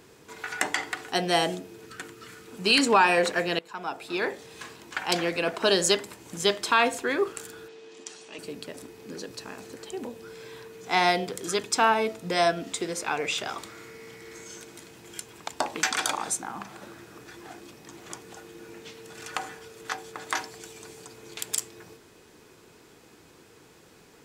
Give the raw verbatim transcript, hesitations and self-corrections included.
And then these wires are going to come up here, and you're going to put a zip zip tie through. I could get the zip tie off the table. And zip tie them to this outer shell. We can pause now.